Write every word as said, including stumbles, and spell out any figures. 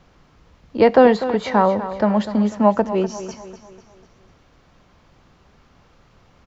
Я тоже скучал, потому что не смог ответить.